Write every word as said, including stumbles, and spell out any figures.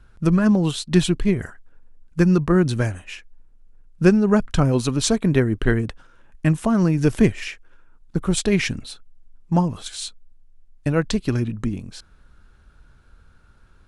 The mammals disappear. Then the birds vanish. Then the reptiles of the secondary period, and finally the fish, the crustaceans, mollusks, and articulated beings.